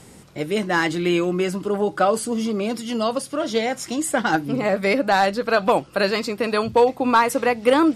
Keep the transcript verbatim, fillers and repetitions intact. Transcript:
É verdade, Lê, ou mesmo provocar o surgimento de novos projetos, quem sabe? É verdade. Pra, bom, para a gente entender um pouco mais sobre a gran,